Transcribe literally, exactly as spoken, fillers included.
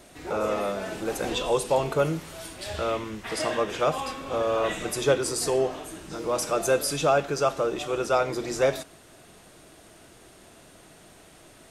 äh, letztendlich ausbauen können. Ähm, das haben wir geschafft. Äh, mit Sicherheit ist es so, du hast gerade Selbstsicherheit gesagt, also ich würde sagen, so die Selbst